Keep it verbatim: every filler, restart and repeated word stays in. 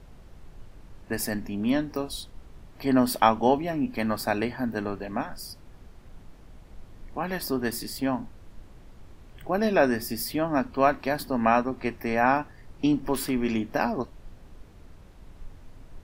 de sentimientos que nos agobian y que nos alejan de los demás. ¿Cuál es tu decisión? ¿Cuál es la decisión actual que has tomado que te ha imposibilitado